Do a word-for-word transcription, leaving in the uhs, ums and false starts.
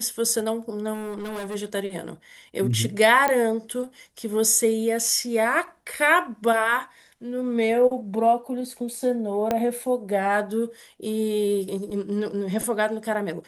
se você não, não, não é vegetariano. Eu te Uhum. garanto que você ia se acabar no meu brócolis com cenoura refogado e, e- e- no- no- refogado no caramelo.